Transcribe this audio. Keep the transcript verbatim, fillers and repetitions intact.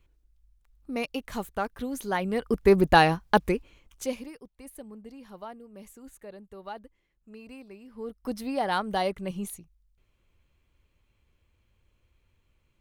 ਮੈਂ ਇੱਕ ਹਫ਼ਤਾ ਕਰੂਜ਼ ਲਾਈਨਰ ਉੱਤੇ ਬਿਤਾਇਆ ਅਤੇ ਚਿਹਰੇ ਉੱਤੇ ਸਮੁੰਦਰੀ ਹਵਾ ਨੂੰ ਮਹਿਸੂਸ ਕਰਨ ਤੋਂ ਵੱਧ ਮੇਰੇ ਲਈ ਹੋਰ ਕੁੱਝ ਵੀ ਆਰਾਮਦਾਇਕ ਨਹੀਂ ਸੀ।